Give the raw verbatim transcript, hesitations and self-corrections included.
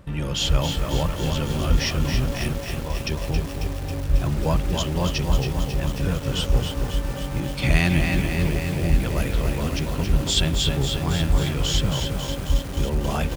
yourself what is emotional and logical, and what is logical and purposeful. You can and will formulate a logical and sensible plan for yourself, your life,